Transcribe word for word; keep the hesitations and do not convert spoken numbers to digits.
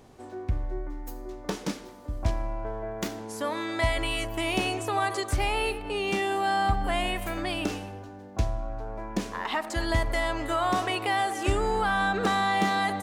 So many things want to take you away from me. I have to let them go because you are my